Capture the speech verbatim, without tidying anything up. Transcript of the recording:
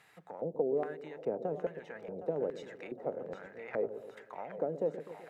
廣告啦呢啲，其實真係相對上仍然都係維持住幾強嘅。你係講緊即係食韓